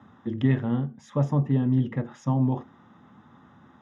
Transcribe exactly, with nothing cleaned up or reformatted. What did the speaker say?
Rue Guérin, soixante et un mille quatre cents Morteau